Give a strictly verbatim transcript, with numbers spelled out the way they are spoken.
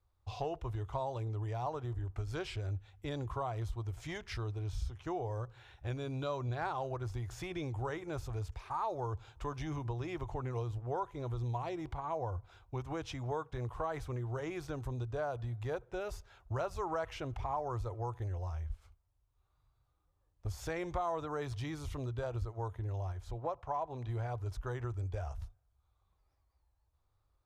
hope of your calling, the reality of your position in Christ with a future that is secure, and then know now what is the exceeding greatness of his power towards you who believe, according to his working of his mighty power with which he worked in Christ when he raised him from the dead. Do you get this? Resurrection power is at work in your life. The same power that raised Jesus from the dead is at work in your life. So what problem do you have that's greater than death?